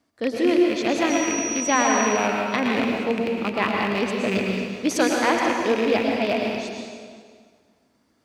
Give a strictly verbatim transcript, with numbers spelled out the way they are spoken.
Közülük is ezen kizárólag emiatt fogjuk magát emészteni, viszont ezt a többiek helyett is.